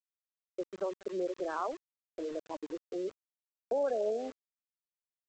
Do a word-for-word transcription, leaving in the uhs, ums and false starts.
decisão de primeiro grau, pela Casa do Sul, porém,